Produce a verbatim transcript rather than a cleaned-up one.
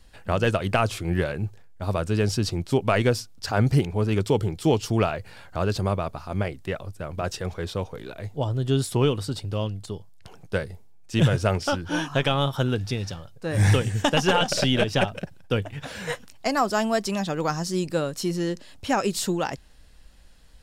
然后再找一大群人，然后把这件事情做，把一个产品或者一个作品做出来，然后再想办法把它卖掉，这样把钱回收回来。哇，那就是所有的事情都要你做。对，基本上是。他刚刚很冷静的讲了，对对，但是他迟疑了一下，对。哎、欸，那我知道，因为精酿小酒馆它是一个，其实票一出来，